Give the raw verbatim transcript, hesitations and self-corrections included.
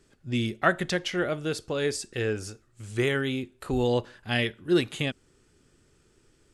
The architecture of this place is very cool. I really can't